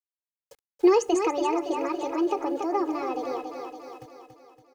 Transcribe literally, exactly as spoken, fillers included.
No es descabellado afirmar que cuenta con toda una galería.